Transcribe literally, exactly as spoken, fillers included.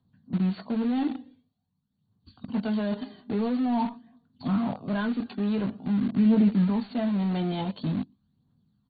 výskumne, pretože my možno v rámci queer minulých dosiahneme nejaký